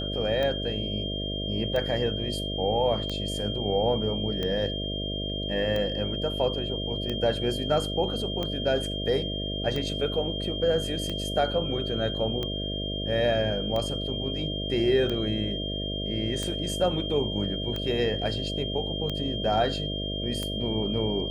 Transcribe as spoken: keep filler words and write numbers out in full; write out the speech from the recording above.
atleta, em, em ir para a carreira do esporte, sendo homem ou mulher. É, é muita falta de oportunidade mesmo. E nas poucas oportunidades que tem, a gente vê como que o Brasil se destaca muito, né? Como é, mostra para o mundo inteiro. E, e isso, isso dá muito orgulho, porque a gente tem pouca oportunidade no, no, no